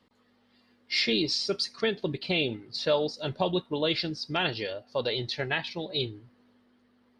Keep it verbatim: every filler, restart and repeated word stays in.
She subsequently became Sales and Public Relations Manager for the International Inn.